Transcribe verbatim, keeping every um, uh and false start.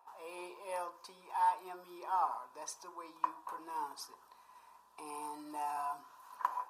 A L T I M E R. That's the way you pronounce it. And uh,